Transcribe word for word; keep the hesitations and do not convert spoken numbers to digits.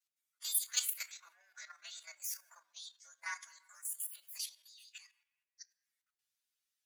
Tesi questa che comunque non merita nessun commento, dato l'inconsistenza scientifica.